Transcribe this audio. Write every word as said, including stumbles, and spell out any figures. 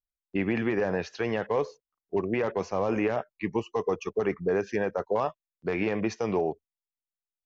Ibilbidean estreinakoz, Urbiako Zabaldia, Gipuzkoako txokorik berezienetakoa, begien bistan dugu.